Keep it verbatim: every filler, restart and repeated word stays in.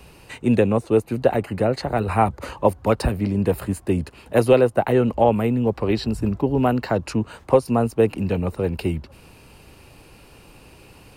in the northwest with the agricultural hub of Bothaville in the Free State, as well as the iron ore mining operations in Kuruman, Kathu, Postmansberg in the Northern Cape.